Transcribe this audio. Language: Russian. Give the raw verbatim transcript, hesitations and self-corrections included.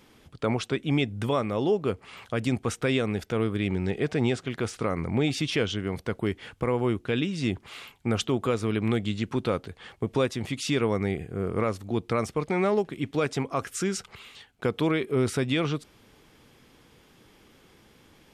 Потому что иметь два налога, один постоянный, второй временный, это несколько странно. Мы и сейчас живем в такой правовой коллизии, на что указывали многие депутаты. Мы платим фиксированный раз в год транспортный налог и платим акциз, который содержит